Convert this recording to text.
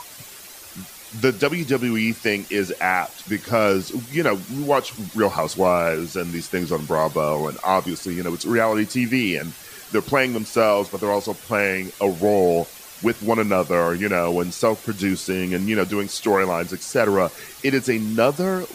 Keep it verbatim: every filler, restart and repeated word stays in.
the W W E thing is apt because, you know, we watch Real Housewives and these things on Bravo, and obviously, you know, it's reality T V, and they're playing themselves, but they're also playing a role with one another, you know, and self-producing and, you know, doing storylines, et cetera. It is another